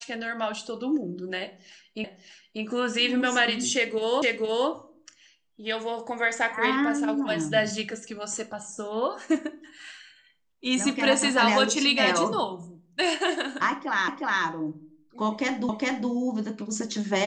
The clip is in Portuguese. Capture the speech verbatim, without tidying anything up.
que é normal de todo mundo, né? Inclusive, meu marido chegou, chegou, e eu vou conversar com ah, ele, passar algumas das dicas que você passou. E não se precisar, eu vou te ligar de novo. Ah, claro, claro. Qualquer, qualquer dúvida que você tiver,